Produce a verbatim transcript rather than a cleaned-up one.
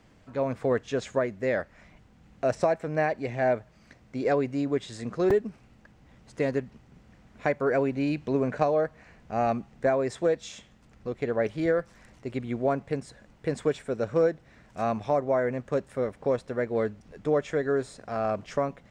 going for it just right there. Aside from that, you have the L E D, which is included, standard hyper L E D, blue in color, um, Valley switch located right here. They give you one pin, pin switch for the hood, um, hardwire and input for, of course, the regular door triggers, um, trunk,